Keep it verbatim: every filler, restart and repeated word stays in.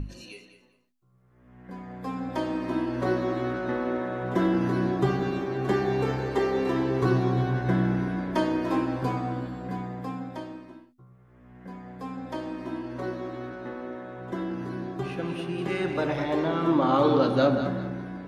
शमशीरे बरहना मांग अदब